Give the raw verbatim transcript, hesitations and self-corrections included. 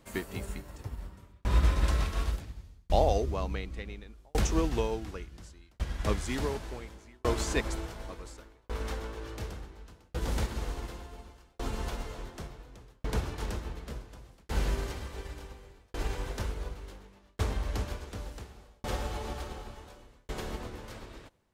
fifty feet. All while maintaining an ultra-low latency of zero point zero six of a second.